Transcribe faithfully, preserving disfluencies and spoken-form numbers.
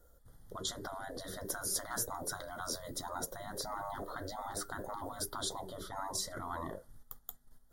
Учитывая дефицит средств на цели развития, настоятельно необходимо искать новые источники финансирования.